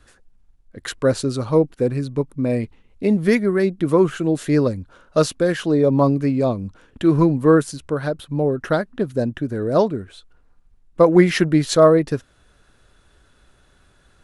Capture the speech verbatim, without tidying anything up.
expresses a hope that his book may invigorate devotional feeling, especially among the young, to whom verse is perhaps more attractive than to their elders. But we should be sorry to